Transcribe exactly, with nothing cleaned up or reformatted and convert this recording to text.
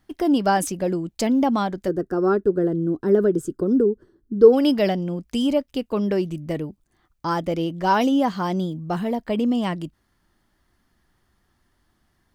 ಅನೇಕ ನಿವಾಸಿಗಳು ಚಂಡಮಾರುತದ ಕವಾಟುಗಳನ್ನು ಅಳವಡಿಸಿಕೊಂಡು ದೋಣಿಗಳನ್ನು ತೀರಕ್ಕೆ ಕೊಂಡೊಯ್ದಿದ್ದರು, ಆದರೆ ಗಾಳಿಯ ಹಾನಿ ಬಹಳ ಕಡಿಮೆಯಾಗಿತ್ತು.